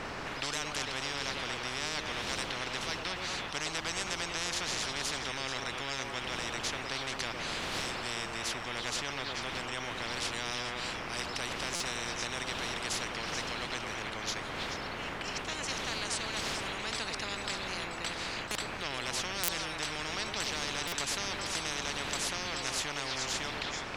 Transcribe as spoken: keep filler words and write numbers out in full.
durante el periodo de la colectividad a colocar estos artefactos, pero independientemente de eso, si se hubiesen tomado los recaudos en cuanto a la dirección técnica de, de su colocación, no, no tendríamos que haber llegado a esta instancia de tener que pedir que se recoloquen desde el Consejo. ¿En qué instancia están las obras del monumento que estaban pendientes? No, las obras del, del monumento ya el año pasado, a fines del año pasado, Nación anunció